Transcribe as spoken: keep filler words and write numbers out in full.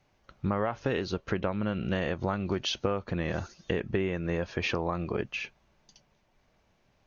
Marathi is a predominant native language spoken here, it being the official language.